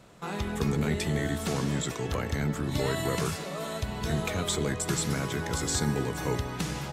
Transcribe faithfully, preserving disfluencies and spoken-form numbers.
from the nineteen eighty-four musical by Andrew Lloyd Webber, encapsulates this magic as a symbol of hope.